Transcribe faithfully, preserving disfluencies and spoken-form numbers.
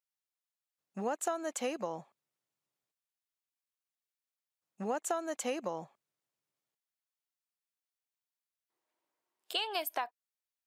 What's on the table? What's on the table? ¿Quién está